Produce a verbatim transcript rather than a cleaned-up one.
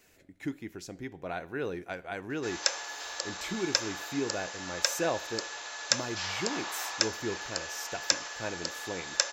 kooky for some people, but I really, I, I really intuitively feel that in myself, that my joints will feel kind of stuffy, kind of inflamed.